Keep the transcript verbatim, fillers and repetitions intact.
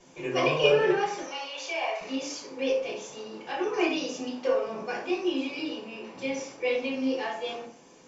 But then you know those Malaysia have this red taxi I don't know whether it's metered or not but then usually if you just randomly ask them